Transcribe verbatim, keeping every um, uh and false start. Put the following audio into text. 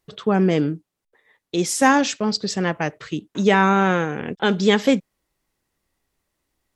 toi-même. Et ça, je pense que ça n'a pas de prix. Il y a un, un bienfait